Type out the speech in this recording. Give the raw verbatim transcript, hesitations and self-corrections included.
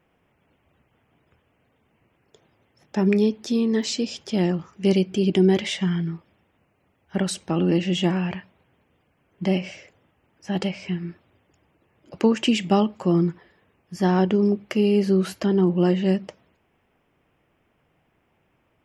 V paměti našich těl, vyrytých do meršánu, rozpaluješ žár, dech za dechem. Opouštíš balkon, zádumky zůstanou ležet